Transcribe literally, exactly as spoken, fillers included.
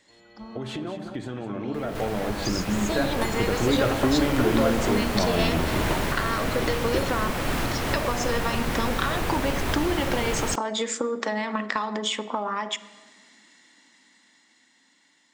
Ossinovski sõnul on Urve Palo otsinud viise, kuidas võidab suurim võimalikult maailmas. Eu posso levar então a cobertura para essa salada de fruta, né? Uma calda de chocolate.